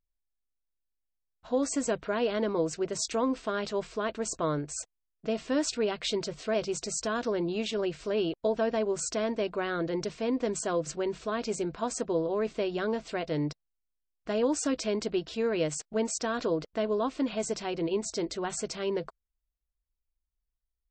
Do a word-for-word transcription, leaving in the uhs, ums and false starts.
Horses are prey animals with a strong fight or flight response. Their first reaction to threat is to startle and usually flee, although they will stand their ground and defend themselves when flight is impossible or if their young are threatened. They also tend to be curious. When startled, they will often hesitate an instant to ascertain the